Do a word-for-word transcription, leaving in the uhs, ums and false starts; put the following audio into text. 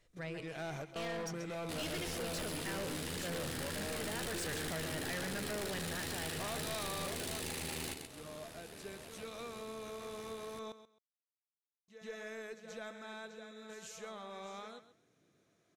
right? And even if we took out the cadaver search part of it, I remember when that guy yeah, Jamal Nishad